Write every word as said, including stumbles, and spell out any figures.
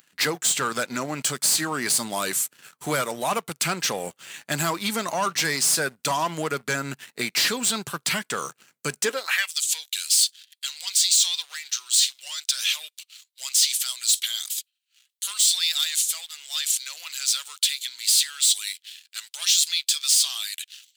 jokester that no one took serious in life, who had a lot of potential, and how even R J said Dom would have been a chosen protector, but didn't have the focus, and once he saw the Rangers, he wanted to help once he found his path. Personally, I have felt in life no one has ever taken me seriously and brushes me to the side,